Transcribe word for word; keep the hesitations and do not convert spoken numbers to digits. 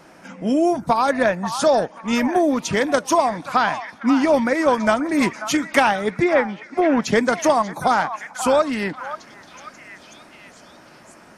无法忍受你目前的状态，你又没有能力去改变目前的状况，所以